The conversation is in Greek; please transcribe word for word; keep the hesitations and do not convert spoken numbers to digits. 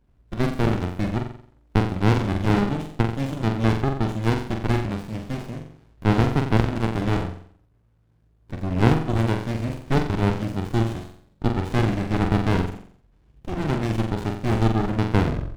Δεύτερο μοτίβο, το κοινό μετρώνοντας, ελπίζω να βλέπω πως η ζωή που πρέπει να συνεχίσει εδώ και πρέπει να τελειώνει. Και του λέω πως δεν αξίζει και πρώτης δοθώσεις, όπως έλεγε ο κ. Παπαδόπουλος. Και δεν νομίζω πως αυτή εδώ μπορούμε πέρα.